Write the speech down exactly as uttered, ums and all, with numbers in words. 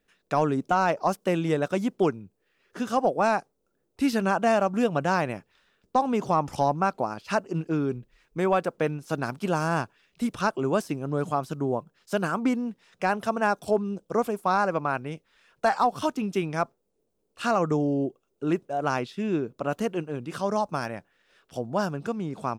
เกาหลีใต้ออสเตรเลียแล้วก็ญี่ปุ่นคือเขาบอกว่าที่ชนะได้รับเลือกมาได้เนี่ยต้องมีความพร้อมมากกว่าชาติอื่นๆไม่ว่าจะเป็นสนามกีฬาที่พักหรือว่าสิ่งอำนวยความสะดวกสนามบินการคมนาคมรถไฟฟ้าอะไรประมาณนี้แต่เอาเข้าจริงๆครับถ้าเราดูลิสต์รายชื่อประเทศอื่นๆที่เข้ารอบมาเนี่ยผมว่ามันก็มีความ